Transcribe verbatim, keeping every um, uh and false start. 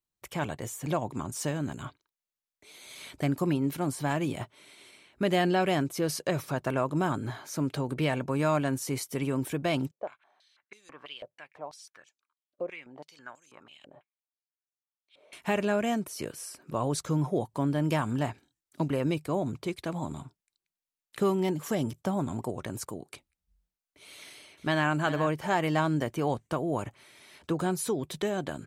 kallades Lagmanssönerna. Den kom in från Sverige med den Laurentius östgötalagman som tog Bjällbojarlens syster jungfru Bengta ur Vreta kloster och rymde till Norge med henne. Herr Laurentius var hos kung Håkon den gamle och blev mycket omtyckt av honom. Kungen skänkte honom gårdens skog. Men när han hade varit här i landet i åtta år dog han sotdöden